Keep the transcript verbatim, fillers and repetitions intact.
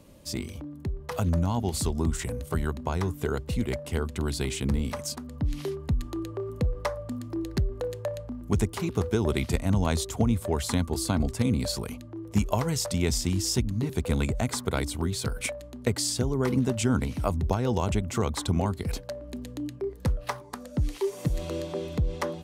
C. A novel solution for your biotherapeutic characterization needs. With the capability to analyze twenty-four samples simultaneously, the R S D S C significantly expedites research, accelerating the journey of biologic drugs to market.